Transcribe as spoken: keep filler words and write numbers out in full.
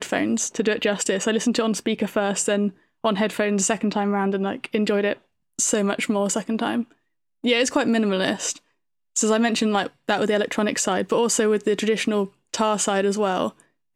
headphones to do it justice. I listened to it on speaker first, then on headphones the second time around, and like enjoyed it so much more second time. Yeah, it's quite minimalist. So as I mentioned, like that with the electronic side, but also with the traditional tar side as well.